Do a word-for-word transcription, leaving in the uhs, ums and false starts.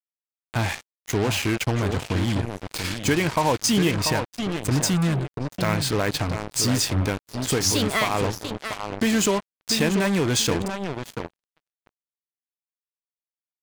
哎，着实充满着回忆啊！决定好好纪念一下。怎么纪念呢？当然是来场激情的最后一发喽！必须说，前男友的手